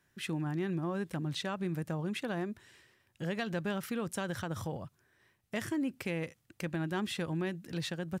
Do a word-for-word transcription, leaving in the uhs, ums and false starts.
שהוא מעניין מאוד את המלש"בים ואת ההורים שלהם, רגע לדבר אפילו צעד אחד אחורה. איך אני כ, כבן אדם שעומד לשרת